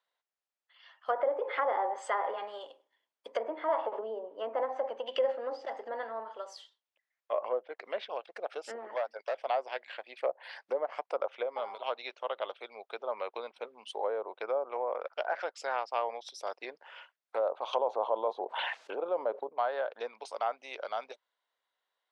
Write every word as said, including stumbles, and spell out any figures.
هو تلاتين حلقة بس ع- يعني ال تلاتين حلقة حلوين، يعني انت نفسك هتيجي كده في النص هتتمنى ان هو ما يخلصش. اه هو الفكرة ماشي، هو الفكرة في قصة امم. الوقت، انت عارف انا عايز حاجة خفيفة. دايما حتى الافلام لما اه. الواحد يجي يتفرج على فيلم وكده، لما يكون الفيلم صغير وكده اللي هو اخرك ساعة، ساعة ونص، ساعتين، ف- فخلاص هخلصه. غير لما يكون معايا، لان بص انا عندي انا عندي